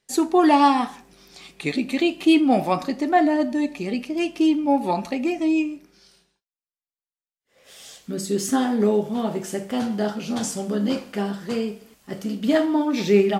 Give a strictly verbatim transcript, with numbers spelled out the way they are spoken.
Soupe au lard. Kirikiriki, mon ventre était malade. Kirikiriki, mon ventre est guéri. Monsieur Saint-Laurent, avec sa canne d'argent, son bonnet carré, a-t-il bien mangé là?